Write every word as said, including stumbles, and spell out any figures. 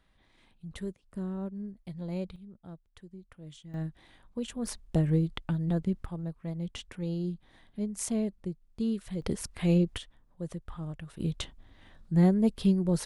into the garden and led him up to the treasure which was buried under the pomegranate tree, and said the thief had escaped with a part of it. Then the king was